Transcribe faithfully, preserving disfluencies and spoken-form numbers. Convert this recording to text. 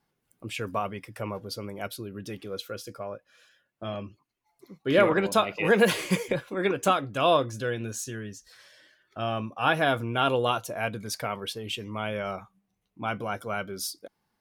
I'm sure Bobby could come up with something absolutely ridiculous for us to call it. Um, but yeah, Pure we're gonna talk. Like we're gonna we're gonna talk dogs during this series. Um, I have not a lot to add to this conversation. My uh, my black lab is